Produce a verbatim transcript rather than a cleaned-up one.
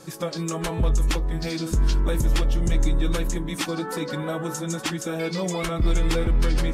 You stunting on my motherfucking haters. Life is what you make it, your life can be for the taking. I was in the streets, I had no one, I couldn't let it break me.